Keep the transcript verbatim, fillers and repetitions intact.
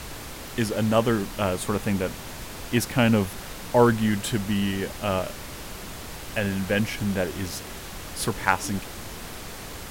is another uh, sort of thing that is kind of argued to be uh, an invention that is surpassing